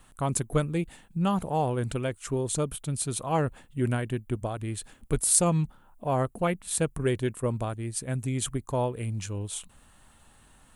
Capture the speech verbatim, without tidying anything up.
Consequently, not all intellectual substances are united to bodies, but some are quite separated from bodies, and these we call angels.